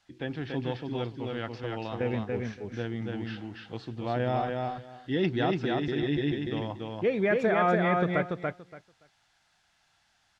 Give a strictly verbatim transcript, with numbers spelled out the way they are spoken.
ten, čo išiel do Steelers, bože, jak sa volá, Devin Bush. Devin Bush. To sú dvaja. Je ich viacej, je ich viacej, ale nie je to tak.